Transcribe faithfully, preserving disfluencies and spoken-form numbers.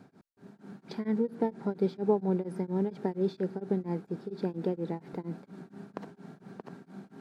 چند روز بعد پادشاه با ملازمانش برای شکار به نزدیکی جنگلی رفتند.